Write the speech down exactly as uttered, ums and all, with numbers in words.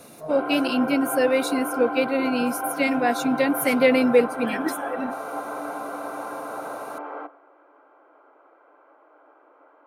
Spokane Indian Reservation is located in eastern Washington, centered in Belfinet.